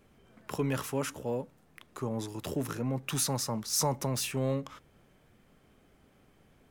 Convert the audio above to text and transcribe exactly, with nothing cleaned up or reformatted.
Première fois, je crois, qu'on se retrouve vraiment tous ensemble, sans tension.